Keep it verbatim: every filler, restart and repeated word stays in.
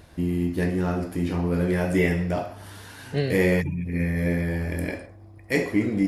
i piani alti, diciamo, della mia azienda. Mm. E, e- e quindi